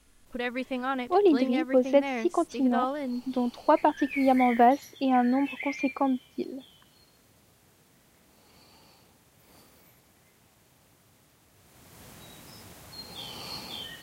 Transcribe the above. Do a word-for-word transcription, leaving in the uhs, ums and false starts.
L'Olyndrie possède six continents, dont trois particulièrement vastes et un nombre conséquent d'îles.